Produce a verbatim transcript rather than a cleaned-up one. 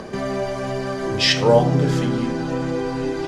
and stronger for you.